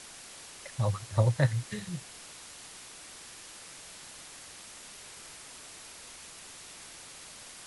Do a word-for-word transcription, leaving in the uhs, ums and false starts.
Không, không.